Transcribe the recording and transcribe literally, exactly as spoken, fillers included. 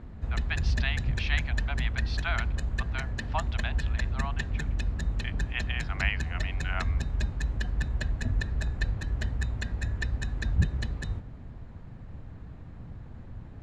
They're a bit snake shaken, maybe a bit stirred, but they're fundamentally they're uninjured. It, it is amazing. I mean, um,